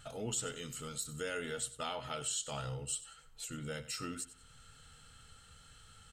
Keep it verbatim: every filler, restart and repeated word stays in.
also influenced the various Bauhaus styles through their truth,